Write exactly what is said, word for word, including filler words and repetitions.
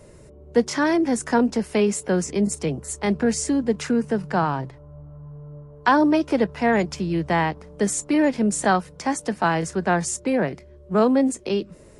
The time has come to face those instincts and pursue the truth of God. I'll make it apparent to you that the Spirit Himself testifies with our spirit, Romans eight